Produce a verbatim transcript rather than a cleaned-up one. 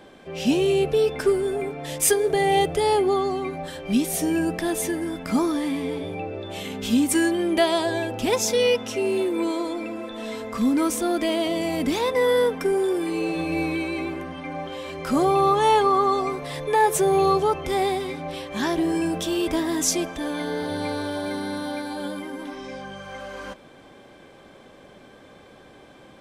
響くすべてを見透かす声、歪んだ景色をこの袖で拭い、声をなぞって歩き出した。